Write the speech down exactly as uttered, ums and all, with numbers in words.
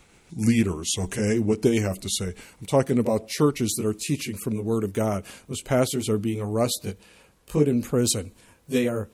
leaders, okay, what they have to say. I'm talking about churches that are teaching from the Word of God. Those pastors are being arrested, put in prison. They are